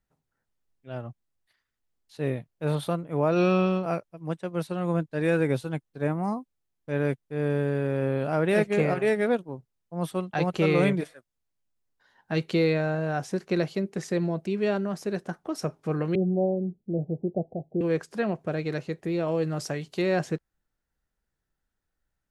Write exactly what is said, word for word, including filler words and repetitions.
claro. Sí, esos son, igual a- a muchas personas comentarían de que son extremos, pero es que habría Es que, que habría que ver, po, cómo son, hay cómo están los que, índices. hay que ah, hacer que la gente se motive a no hacer estas cosas. Por lo mismo, necesitas castigos extremos para que la gente diga, hoy no sabéis qué hacer.